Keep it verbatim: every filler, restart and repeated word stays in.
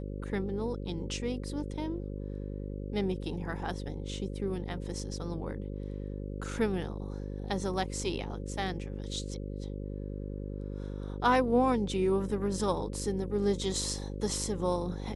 criminal intrigues with him? Mimicking her husband, she threw an emphasis on the word criminal, as Alexei Alexandrovich did. I warned you of the results in the religious, the civil,